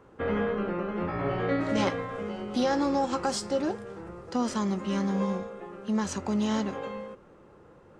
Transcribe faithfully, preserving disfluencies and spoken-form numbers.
ねえ、ピアノのお墓知ってる？父さんのピアノも今そこにある。